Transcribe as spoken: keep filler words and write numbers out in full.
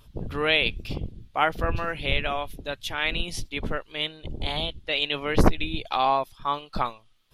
Drake, former head of the Chinese department at the University of Hong Kong.